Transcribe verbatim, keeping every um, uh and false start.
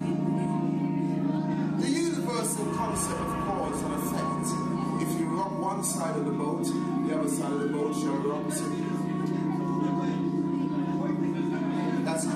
The universal concept of cause and effect. If you rock one side of the boat, the other side of the boat shall rock opposite.